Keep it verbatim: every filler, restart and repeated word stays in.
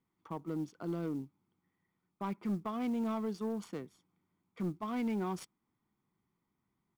problems alone. By combining our resources, combining our